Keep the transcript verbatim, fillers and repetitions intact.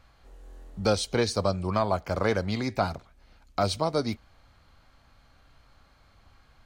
Després d'abandonar la carrera militar, es va dedicar